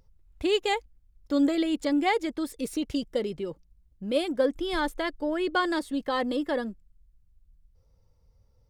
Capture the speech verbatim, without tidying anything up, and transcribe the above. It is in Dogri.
ठीक ऐ, तुं'दे लेई चंगा ऐ जे तुस इस्सी ठीक करी देओ। में गलतियें आस्तै कोई ब्हान्ना स्वीकार नेईं करङ।